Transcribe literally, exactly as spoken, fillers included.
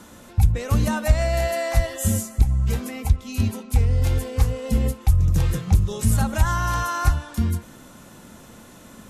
Pero ya ves que me equivoqué y todo el mundo sabrá